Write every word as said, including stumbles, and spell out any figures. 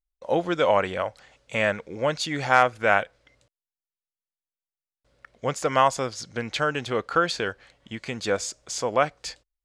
over the audio, and once you have that, once the mouse has been turned into a cursor, you can just select